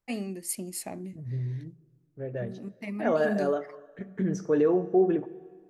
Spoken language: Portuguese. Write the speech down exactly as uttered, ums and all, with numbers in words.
ainda, assim, sabe? Uhum, verdade. Um tema Ela, lindo. ela escolheu um público.